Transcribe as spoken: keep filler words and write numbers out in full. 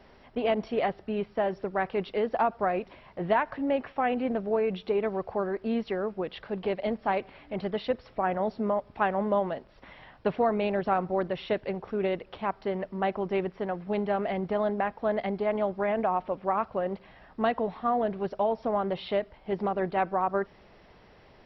The N T S B says the wreckage is upright. That could make finding the voyage data recorder easier, which could give insight into the ship's finals mo final moments. The four Mainers on board the ship included Captain Michael Davidson of Windham and Dylan Mecklin and Daniel Randolph of Rockland. Michael Holland was also on the ship, his mother Deb Roberts.